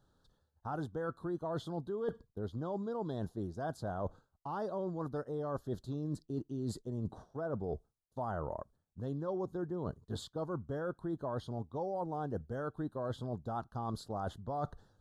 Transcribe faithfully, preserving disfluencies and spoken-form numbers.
How does Bear Creek Arsenal do it? There's no middleman fees. That's how. I own one of their A R fifteens. It is an incredible firearm. They know what they're doing. Discover Bear Creek Arsenal. Go online to bear creek arsenal dot com slash buck.